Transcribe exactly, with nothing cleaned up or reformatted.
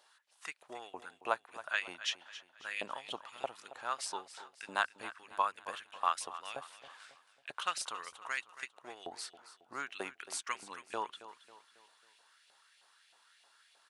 Thick-walled and black with age, lay an older part of the castle than that peopled by the better class of life, a cluster of great thick walls, rudely but strongly built.